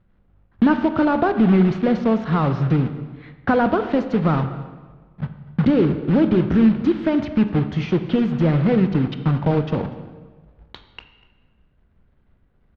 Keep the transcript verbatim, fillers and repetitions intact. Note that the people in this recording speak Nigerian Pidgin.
Now for Calabar, the Mary Slessor's House Day, Calabar Festival Day, where they bring different people to showcase their heritage and culture.